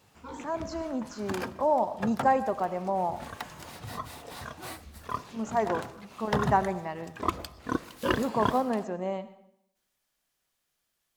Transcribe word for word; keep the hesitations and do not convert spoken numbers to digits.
さんじゅうにちをにかいとかでももう最後これでダメになる。よくわかんないですよね。